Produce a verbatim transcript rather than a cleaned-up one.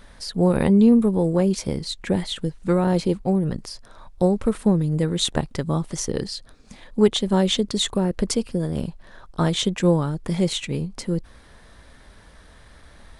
wore innumerable waiters dressed with variety of ornaments, all performing their respective offices, which if I should describe particularly, I should draw out the history to it.